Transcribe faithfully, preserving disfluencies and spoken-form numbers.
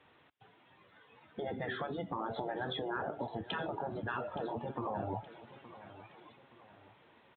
Il était choisi par l'Assemblée nationale entre quatre candidats présentés par l'ordre.